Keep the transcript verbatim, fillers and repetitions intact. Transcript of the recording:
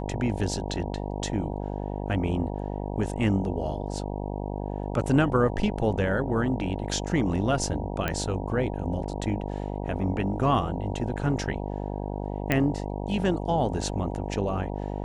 to be visited too. I mean, within the walls. But the number of people there were indeed extremely lessened by so great a multitude having been gone into the country. And even all this month of July,